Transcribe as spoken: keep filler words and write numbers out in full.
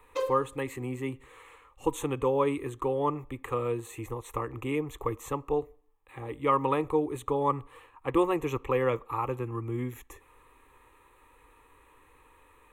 first, nice and easy. Hudson-Odoi is gone because he's not starting games, quite simple. Uh, Yarmolenko is gone. I don't think there's a player I've added and removed